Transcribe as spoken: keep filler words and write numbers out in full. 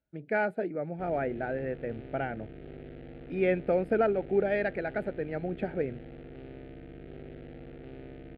mi casa y vamos a bailar desde temprano. Y entonces la locura era que la casa tenía muchas ventas.